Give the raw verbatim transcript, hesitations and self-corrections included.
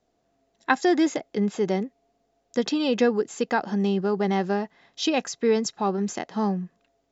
After this incident, the teenager would seek out her neighbour whenever she experienced problems at home.